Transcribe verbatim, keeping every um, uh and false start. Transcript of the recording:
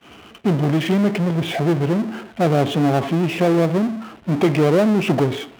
Ibulisen akken ad isseḥbibren ad ɛassen ɣef yikayaden n taggara n useggas.